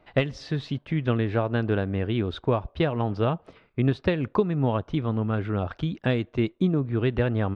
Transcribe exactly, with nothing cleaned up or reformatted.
Elle se situe dans les jardins de la mairie au square Pierre Lanza. Une stèle commémorative en hommage au harki a été inaugurée dernièrement.